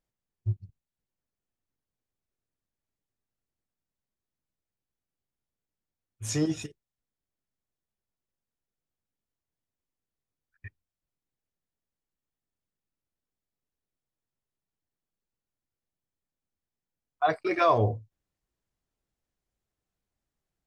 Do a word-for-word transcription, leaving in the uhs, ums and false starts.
Sim, sim. Ah, que legal.